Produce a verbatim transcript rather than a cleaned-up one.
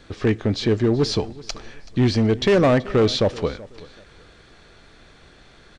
the frequency of your whistle using the T L I Crow software.